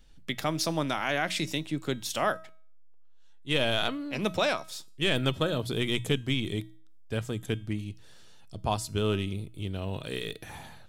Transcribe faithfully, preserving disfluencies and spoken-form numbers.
become someone that I actually think you could start. Yeah, I'm, in the playoffs. Yeah, in the playoffs, it, it could be. It definitely could be a possibility. You know, it,